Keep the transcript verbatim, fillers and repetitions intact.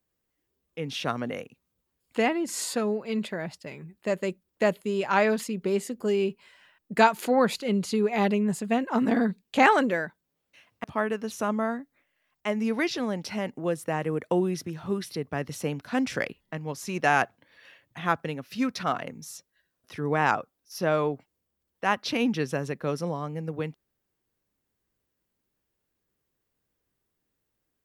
in Chamonix. That is so interesting that they that the I O C basically got forced into adding this event on their calendar. Part of the summer. And the original intent was that it would always be hosted by the same country. And we'll see that happening a few times throughout. So that changes as it goes along in the winter.